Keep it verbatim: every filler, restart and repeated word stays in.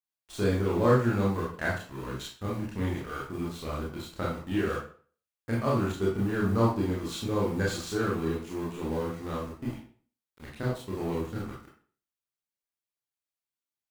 saying that a larger number of asteroids come between the Earth and the Sun at this time of year, and others that the mere melting of the snow necessarily absorbs a large amount of heat and accounts for the low temperature.